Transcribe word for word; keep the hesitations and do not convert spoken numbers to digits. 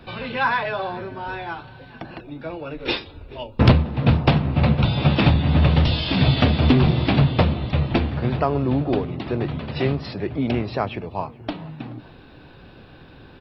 好厉害哦！我的妈呀！你刚刚玩那个哦。可是当如果你真的坚持的意念下去的话，